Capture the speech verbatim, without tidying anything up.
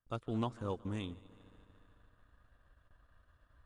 That will not help me.